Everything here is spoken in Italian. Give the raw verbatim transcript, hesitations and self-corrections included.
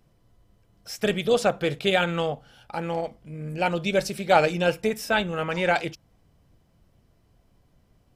strepitosa perché hanno, hanno, mh, l'hanno diversificata in altezza in una maniera eccezionale.